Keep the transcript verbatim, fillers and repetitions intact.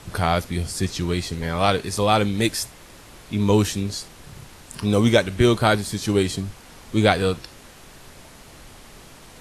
Cosby situation, man. A lot of it's a lot of mixed emotions. You know, we got the Bill Cosby situation. We got the